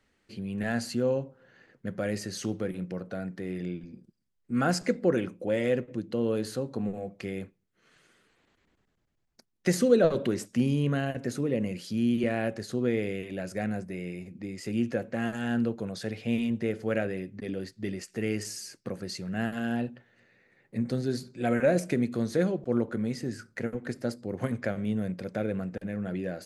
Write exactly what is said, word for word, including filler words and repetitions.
Gimnasio me parece súper importante, el- más que por el cuerpo y todo eso, como que te sube la autoestima, te sube la energía, te sube las ganas de, de seguir tratando, conocer gente fuera de, de los- del estrés profesional. Entonces, la verdad es que mi consejo, por lo que me dices, creo que estás por buen camino en tratar de mantener una vida